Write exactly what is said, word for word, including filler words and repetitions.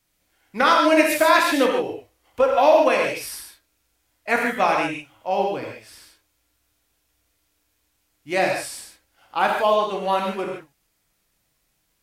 Not when it's fashionable, but always. Everybody, always. Yes, I follow the one who would